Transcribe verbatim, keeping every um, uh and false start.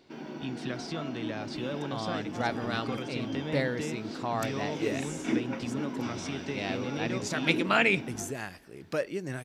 inflación de la ciudad de Buenos uh, Aires driving around with an embarrassing car that is veintiuno coma siete. Yeah, I need to start making money. Exactly, but you know,